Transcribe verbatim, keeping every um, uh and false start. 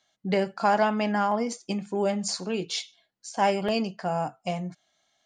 The Caramellites influenced Rich, Cyrenaica, and